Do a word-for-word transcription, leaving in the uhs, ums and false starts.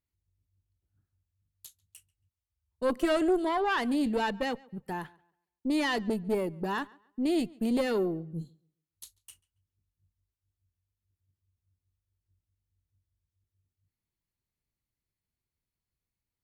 Òkè Olúmọ wà ní ìlú Abẹ́òkúta ní agbègbè Ẹ̀gbá ní ìpínlẹ̀ Ògùn.